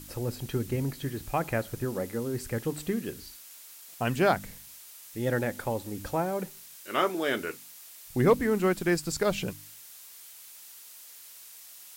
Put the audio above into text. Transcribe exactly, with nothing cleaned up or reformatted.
to listen to a Gaming Stooges podcast with your regularly scheduled Stooges. I'm Jack. The internet calls me Cloud. And I'm Landon. We hope you enjoyed today's discussion.